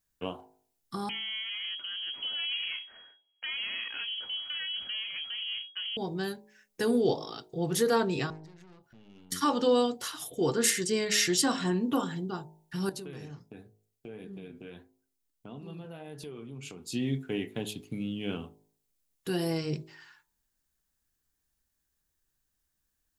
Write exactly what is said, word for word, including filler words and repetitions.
了。哦，我们等我，我不知道你啊，就是说嗯，差不多它火的时间时效很短很短，然后就没了。对对对对嗯对，然后慢慢嗯，大家就用手机可以开始听音乐了。对，